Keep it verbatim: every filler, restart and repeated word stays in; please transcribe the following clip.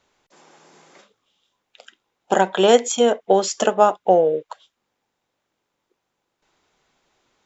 проклятие острова оук